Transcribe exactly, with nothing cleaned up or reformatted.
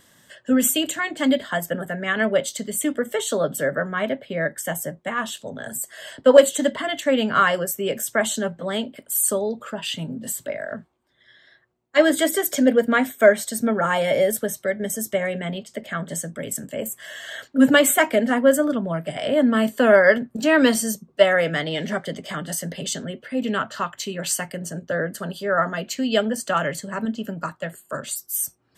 who received her intended husband with a manner which to the superficial observer might appear excessive bashfulness, but which to the penetrating eye was the expression of blank, soul-crushing despair. "I was just as timid with my first as Maria is," whispered Missus Berrymenny to the Countess of Brazenface. "With my second I was a little more gay, and my third—" "Dear Missus Berrymenny," interrupted the Countess impatiently, "pray do not talk to your seconds and thirds when here are my two youngest daughters who haven't even got their firsts."